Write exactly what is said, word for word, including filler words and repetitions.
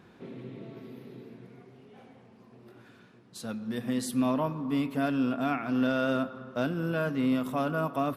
سبح اسم ربك الأعلى الذي خلق